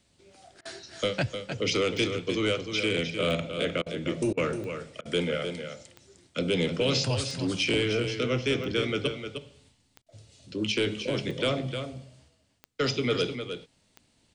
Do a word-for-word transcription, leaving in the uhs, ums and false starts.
është vërtet po thuja që e ka publikuar Albania Albania Post, duke që është vërtet lidhur me do duke që është një plan është me vetë